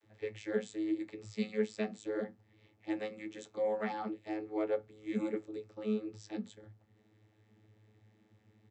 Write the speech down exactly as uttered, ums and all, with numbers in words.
picture so you can see your sensor, and then you just go around, and what a beautifully clean sensor.